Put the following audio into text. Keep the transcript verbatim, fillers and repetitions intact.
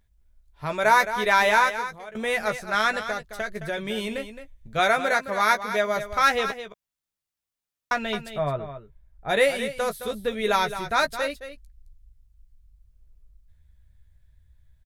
हमरा किरायाक घरमे स्नान कक्षक जमीन गरम रखबाक व्यवस्था हेबाक नहि छल। अरे ई तऽ शुद्ध विलासिता छैक!